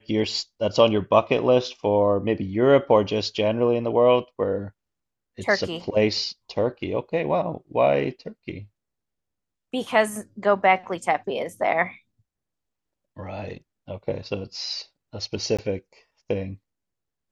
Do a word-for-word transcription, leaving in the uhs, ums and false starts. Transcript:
your s- that's on your bucket list for maybe Europe or just generally in the world where it's a Turkey. place, Turkey. Okay, wow. Why Turkey? Because Göbekli Tepe is there. Right. Okay, so it's a specific thing.